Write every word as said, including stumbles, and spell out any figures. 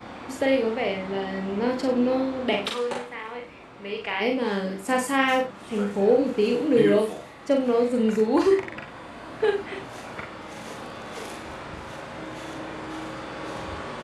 Xây có vẻ là nó trông nó đẹp hơn hay sao ấy. Mấy cái mà xa xa thành phố một tí cũng được, trông nó rừng rú.